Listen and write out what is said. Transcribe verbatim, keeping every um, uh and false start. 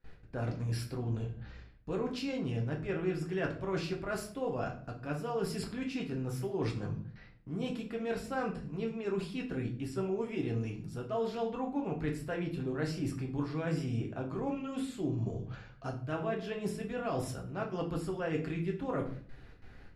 гитарные струны. Поручение, на первый взгляд проще простого, оказалось исключительно сложным. Некий коммерсант, не в меру хитрый и самоуверенный, задолжал другому представителю российской буржуазии огромную сумму. Отдавать же не собирался, нагло посылая кредиторов